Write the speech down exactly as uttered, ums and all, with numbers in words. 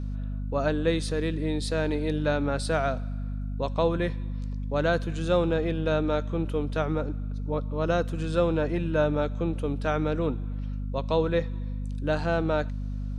وأن ليس للإنسان إلا ما سعى، وقوله ولا تجزون إلا ما كنتم تعمل ولا تجزون إلا ما كنتم تعملون، وقوله لها ما